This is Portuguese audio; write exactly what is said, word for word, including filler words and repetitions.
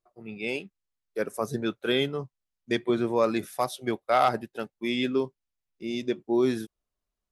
com ninguém, quero fazer meu treino, depois eu vou ali, faço meu cardio tranquilo, e depois